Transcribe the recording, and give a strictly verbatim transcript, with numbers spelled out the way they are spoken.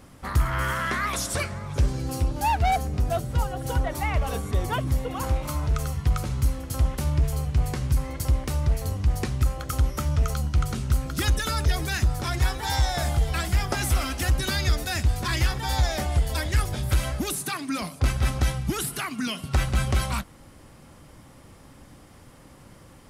Ah, shit! Lo so, lo so, è vero!